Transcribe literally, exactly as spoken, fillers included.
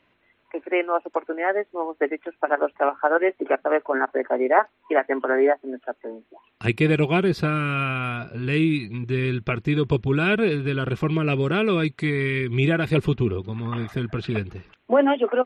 que cree nuevas oportunidades, nuevos derechos para los trabajadores y que acabe con la precariedad y la temporalidad en nuestra provincia. ¿Hay que derogar esa ley del Partido Popular de la reforma laboral o hay que mirar hacia el futuro, como dice el presidente? Bueno, yo creo